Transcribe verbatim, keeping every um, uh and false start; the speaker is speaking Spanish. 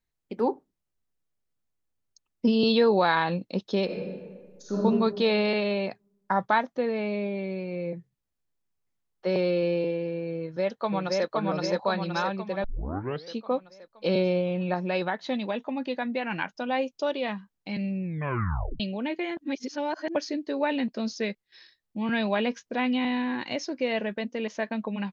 ¿Y tú? Sí, yo igual. Es que supongo que aparte de, de ver como, no sé, por los dibujos animados literal chicos, eh, en las live action igual como que cambiaron harto las historias. En ninguna que me hizo bajar cien por ciento igual, entonces uno igual extraña eso que de repente le sacan como unas